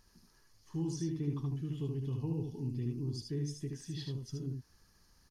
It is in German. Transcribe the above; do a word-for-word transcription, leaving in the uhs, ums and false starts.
Fuhr sie den Computer wieder hoch, um den U S B-Stick sicher zu